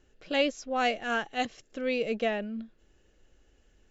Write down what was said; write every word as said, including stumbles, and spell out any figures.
Place white at f three again.